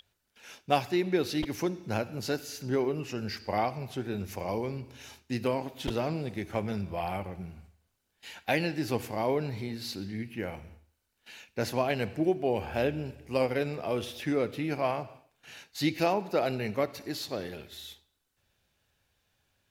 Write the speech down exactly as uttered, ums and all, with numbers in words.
Nachdem wir sie gefunden hatten, setzten wir uns und sprachen zu den Frauen, die dort zusammengekommen waren. Eine dieser Frauen hieß Lydia. Das war eine Purpurhändlerin aus Thyatira. Sie glaubte an den Gott Israels.